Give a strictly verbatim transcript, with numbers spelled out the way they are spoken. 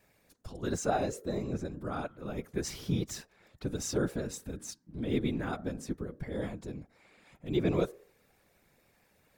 politicized things and brought like this heat to the surface that's maybe not been super apparent. And and even with